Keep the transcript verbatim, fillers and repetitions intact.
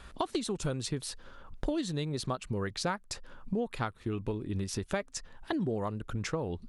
Of these alternatives, poisoning is much more exact, more calculable in its effect, and more under control.